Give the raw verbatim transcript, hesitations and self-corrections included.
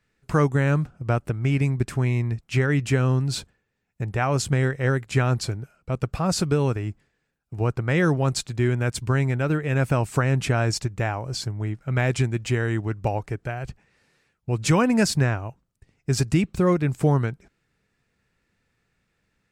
program about the meeting between Jerry Jones and Dallas Mayor Eric Johnson about the possibility of what the mayor wants to do, and that's bring another N F L franchise to Dallas. And we imagined that Jerry would balk at that. Well, joining us now is a deep-throat informant.